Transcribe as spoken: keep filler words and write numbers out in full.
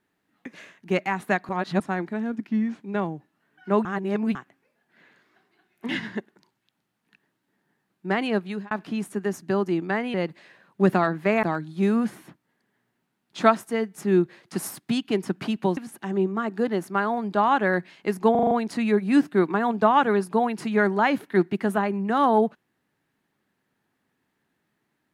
Get asked that question all the time. Can I have the keys? No. No, I am we. Many of you have keys to this building. Many did with our van, our youth, trusted to, to speak into people's lives. I mean, my goodness, my own daughter is going to your youth group. My own daughter is going to your life group because I know